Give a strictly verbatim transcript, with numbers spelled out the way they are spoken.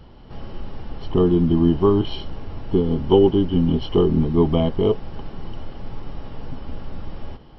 starting to reverse the voltage, and it's starting to go back up.